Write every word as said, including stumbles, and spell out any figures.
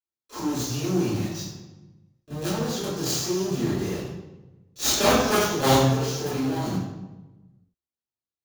who's viewing it. Notice what the Savior did. Start verse one, verse forty-one.